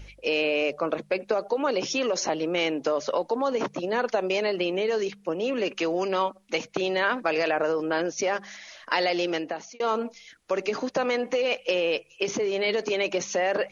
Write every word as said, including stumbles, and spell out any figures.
eh, con respecto a cómo elegir los alimentos o cómo destinar también el dinero disponible que uno destina, valga la redundancia, a la alimentación, porque justamente eh, ese dinero tiene que ser